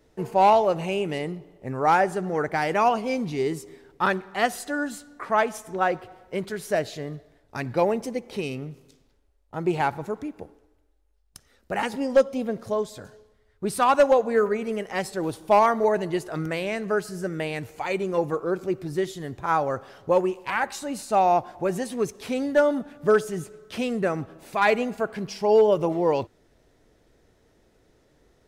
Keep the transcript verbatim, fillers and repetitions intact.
and fall of Haman and rise of Mordecai, it all hinges on Esther's Christ-like intercession, on going to the king on behalf of her people. But as we looked even closer, we saw that what we were reading in Esther was far more than just a man versus a man fighting over earthly position and power. What we actually saw was this was kingdom versus kingdom fighting for control of the world.